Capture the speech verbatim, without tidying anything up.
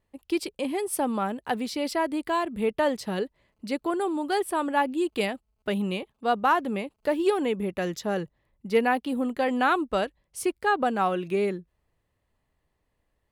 किछु एहन सम्मान आ विशेषाधिकार भेटल छल जे कोनो मुगल सम्राज्ञीकेँ पहिने वा बादमे कहियो नहि भेटल छल, जेना कि हुनकर नाम पर सिक्का बनाओल गेल।